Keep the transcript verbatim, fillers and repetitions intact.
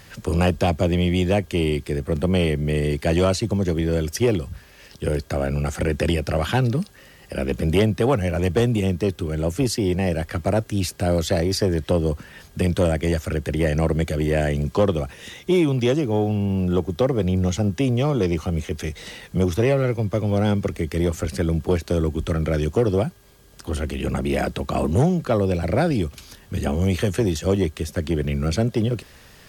Fue una etapa de mi vida que, que de pronto me, me cayó así como llovido del cielo. Yo estaba en una ferretería trabajando, era dependiente, bueno, era dependiente, estuve en la oficina, era escaparatista, o sea, hice de todo dentro de aquella ferretería enorme que había en Córdoba. Y un día llegó un locutor, Benigno Santiño, le dijo a mi jefe, me gustaría hablar con Paco Morán porque quería ofrecerle un puesto de locutor en Radio Córdoba, cosa que yo no había tocado nunca, lo de la radio. Me llamó mi jefe y dice, oye, que está aquí Benigno Santiño,